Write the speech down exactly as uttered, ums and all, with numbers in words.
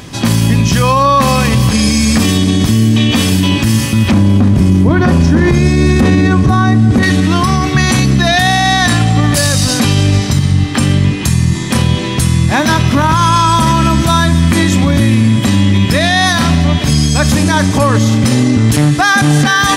Enjoy me. Where the tree of life is blooming there forever, and the crown of life is waiting there for... Let's sing that chorus. That sound.